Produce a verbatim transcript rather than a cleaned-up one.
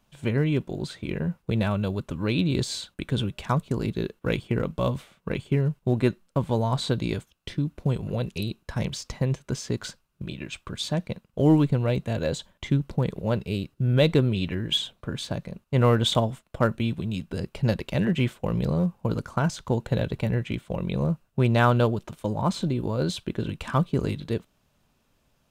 variables here. We now know what the radius, because we calculated it right here above, right here, we'll get a velocity of two point one eight times ten to the sixth meters per second. Or we can write that as two point one eight megameters per second. In order to solve part B, we need the kinetic energy formula, or the classical kinetic energy formula. We now know what the velocity was because we calculated it.